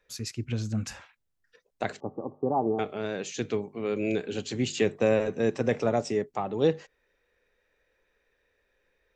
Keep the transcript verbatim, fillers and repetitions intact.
rosyjski prezydent. Tak, w czasie otwierania szczytu rzeczywiście te, te deklaracje padły.